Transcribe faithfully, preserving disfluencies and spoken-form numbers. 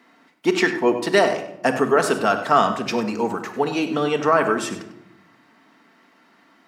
Get your quote today at Progressive dot com to join the over twenty-eight million drivers who